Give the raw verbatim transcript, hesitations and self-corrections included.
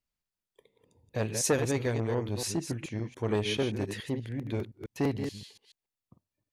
Elle servait également de sépulture pour les chefs des tribus de Thélie.